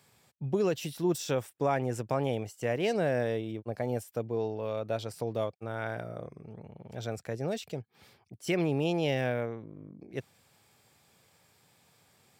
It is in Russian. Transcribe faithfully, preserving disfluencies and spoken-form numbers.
Было чуть лучше в плане заполняемости арены, и наконец-то был даже солд-аут на женской одиночке. Тем не менее, это